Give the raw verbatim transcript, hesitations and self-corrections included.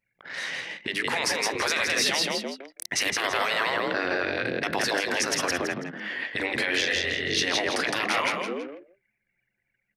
Et du coup, on s'est posé la question s'il n'y avait pas un moyen euh, d'apporter une réponse à ce problème. Et donc, euh, j'ai rencontré Trajan.